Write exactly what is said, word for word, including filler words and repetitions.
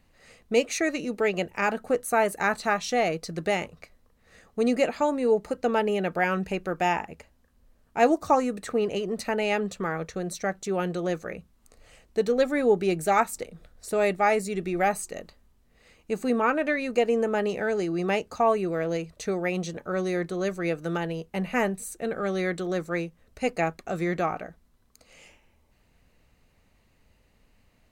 Make sure that you bring an adequate size attaché to the bank. When you get home, you will put the money in a brown paper bag. I will call you between eight and ten a.m. tomorrow to instruct you on delivery. The delivery will be exhausting, so I advise you to be rested. If we monitor you getting the money early, we might call you early to arrange an earlier delivery of the money and hence an earlier delivery pickup of your daughter.